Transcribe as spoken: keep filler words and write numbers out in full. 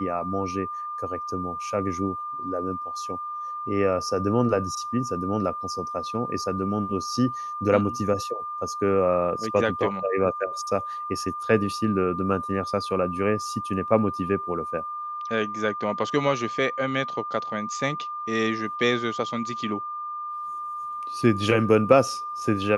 à manger correctement chaque jour la même portion. Et euh, ça demande la discipline, ça demande la concentration et ça demande aussi de la motivation parce que euh, c'est pas tout le temps que tu arrives à faire ça et c'est très difficile de, de maintenir ça sur la durée si tu n'es pas motivé pour le faire. Exactement, parce que moi je fais un mètre quatre-vingt-cinq et je pèse soixante-dix kilos. C'est déjà une bonne base, c'est déjà